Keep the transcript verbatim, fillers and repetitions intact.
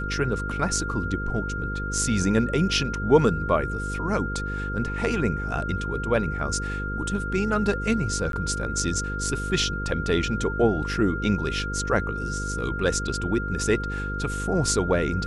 doctrine of classical deportment, seizing an ancient woman by the throat and hailing her into a dwelling house would have been under any circumstances sufficient temptation to all true English stragglers, so blessed as to witness it, to force a way into